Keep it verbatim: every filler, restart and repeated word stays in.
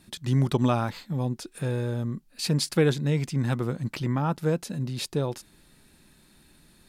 Die moet omlaag, want uh, sinds twintig negentien hebben we een klimaatwet en die stelt